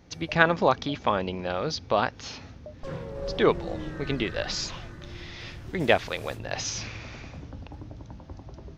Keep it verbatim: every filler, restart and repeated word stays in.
To be kind of lucky finding those, but it's doable. We can do this. We can definitely win this.